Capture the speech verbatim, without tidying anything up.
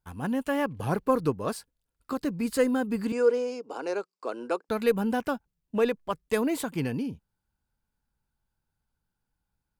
सामान्यतया भरपर्दो बस कतै बिचैमा बिग्रियो रे भनेर कन्डक्टरले भन्दा त मैले पत्याउनै सकिनँ नि।